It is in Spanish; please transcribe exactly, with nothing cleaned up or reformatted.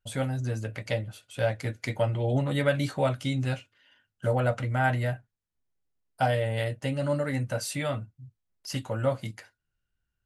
emociones desde pequeños. O sea, que, que cuando uno lleva el hijo al kinder, luego a la primaria, eh, tengan una orientación psicológica